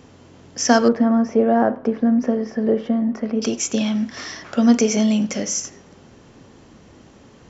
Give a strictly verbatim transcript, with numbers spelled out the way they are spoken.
Salbutamol syrup, Difflam solution, Celidix D M, Promethazine linctus.